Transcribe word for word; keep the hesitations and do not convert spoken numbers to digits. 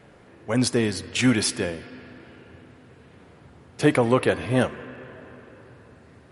Wednesday is Judas Day. Take a look at him.